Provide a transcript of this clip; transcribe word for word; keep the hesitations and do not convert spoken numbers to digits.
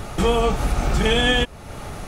birthday.